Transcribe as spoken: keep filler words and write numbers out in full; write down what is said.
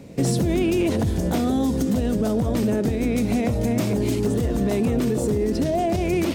It's free, oh, where I wanna be, is living in the city.